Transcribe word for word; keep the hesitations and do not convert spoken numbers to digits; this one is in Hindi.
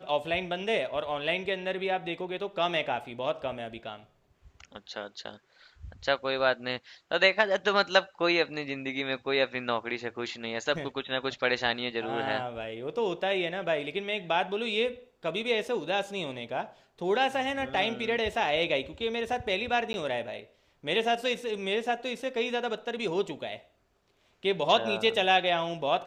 ऑफलाइन बंद है और ऑनलाइन के अंदर भी आप देखोगे तो कम है, काफी बहुत कम है अभी काम। अच्छा अच्छा। अच्छा कोई बात नहीं। तो देखा जाए तो मतलब कोई अपनी जिंदगी में कोई अपनी नौकरी से खुश नहीं है, सबको कुछ ना कुछ परेशानियां जरूर है। हाँ भाई वो तो होता ही है ना भाई, लेकिन मैं एक बात बोलूँ, ये कभी भी ऐसे उदास नहीं होने का, थोड़ा सा है ना टाइम पीरियड ऐसा आएगा ही, क्योंकि मेरे साथ पहली बार नहीं हो रहा है भाई, मेरे साथ तो इससे मेरे साथ तो इससे कई ज्यादा बदतर भी हो चुका है कि बहुत नीचे चला गया हूँ, बहुत